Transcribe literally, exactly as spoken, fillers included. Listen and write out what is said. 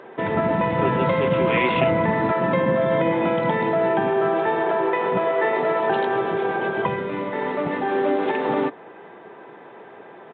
with the situation.